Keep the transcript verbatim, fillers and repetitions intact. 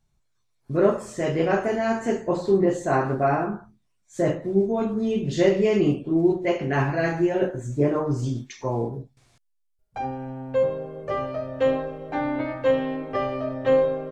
V roce devatenáct set osmdesát dva se původní dřevěný plůtek nahradil zděnou zíčkou.